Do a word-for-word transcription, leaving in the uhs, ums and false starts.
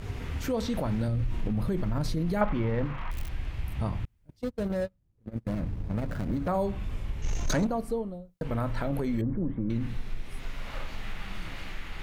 塑胶吸管呢，我们会把它先压扁，好，接着呢，我们把它砍一刀，砍一刀之后呢，再把它弹回圆柱形。